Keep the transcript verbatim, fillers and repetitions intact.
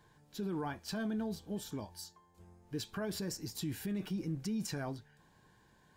to the right terminals or slots. This process is too finicky and detailed,